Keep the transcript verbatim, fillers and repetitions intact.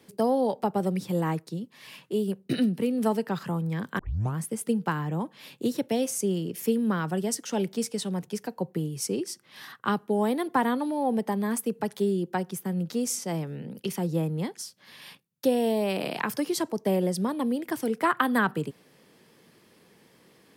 Το Παπαδομιχελάκι πριν δώδεκα χρόνια, αν θυμάστε, στην Πάρο, είχε πέσει θύμα βαριάς σεξουαλικής και σωματικής κακοποίησης από έναν παράνομο μετανάστη πακι, πακιστανικής ε, ηθαγένειας και αυτό είχε ως αποτέλεσμα να μείνει καθολικά ανάπηρη.